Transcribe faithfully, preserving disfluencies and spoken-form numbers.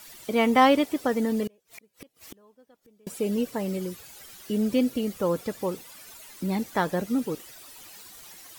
രണ്ടായിരത്തി പതിനൊന്നിലെ ക്രിക്കറ്റ് ലോകകപ്പിന്റെ സെമി ഫൈനലിൽ ഇന്ത്യൻ ടീം തോറ്റപ്പോൾ ഞാൻ തകർന്നുപോയി.